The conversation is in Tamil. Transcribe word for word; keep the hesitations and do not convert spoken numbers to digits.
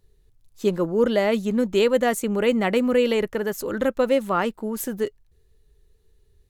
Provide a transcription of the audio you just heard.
எங்க ஊர்ல இன்னும் தேவதாசி முறை நடைமுறையில இருக்கறத சொல்றப்பவே வாய் கூசுது.